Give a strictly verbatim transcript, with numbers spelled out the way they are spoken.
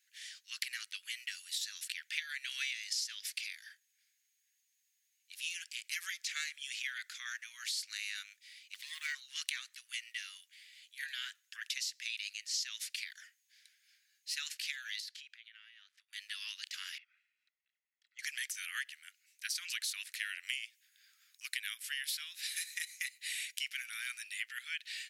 Looking out the window is self-care. Paranoia is self-care. If you, every time you hear a car door slam, if you don't look out the window, you're not participating in self-care. Self-care is keeping an eye out the window all the time. You can make that argument. That sounds like self-care to me. Looking out for yourself, keeping an eye on the neighborhood,